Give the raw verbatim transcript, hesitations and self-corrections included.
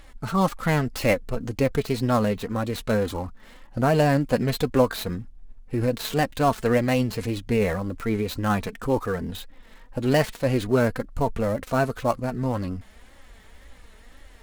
A half-crown tip put the deputy's knowledge at my disposal, and I learned that Mister Bloxham, who had slept off the remains of his beer on the previous night at Corcoran's, had left for his work at Poplar at five o'clock that morning.